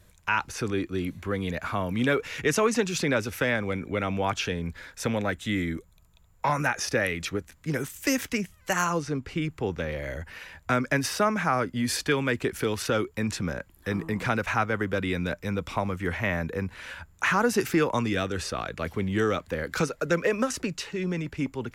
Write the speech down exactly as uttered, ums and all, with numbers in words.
absolutely bringing it home. You know, it's always interesting as a fan when, when I'm watching someone like you on that stage with, you know, fifty thousand people there, um, and somehow you still make it feel so intimate and, oh. and kind of have everybody in the in the palm of your hand. And how does it feel on the other side, like when you're up there? Because it must be too many people to